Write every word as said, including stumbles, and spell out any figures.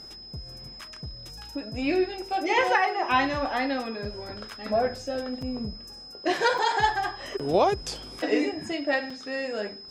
Do you even fucking Yes, know? I know. I know. I know when it was born. March seventeenth. What? Isn't Saint Patrick's Day like